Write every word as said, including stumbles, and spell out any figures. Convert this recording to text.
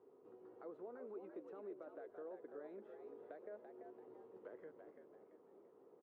I was wondering what you could tell me about that girl at the Grange, Becca? Becca? Becca? Becca?